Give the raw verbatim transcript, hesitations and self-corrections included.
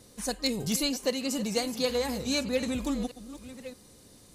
सकते हो, जिसे इस तरीके से डिजाइन किया गया है। ये बेड बिल्कुल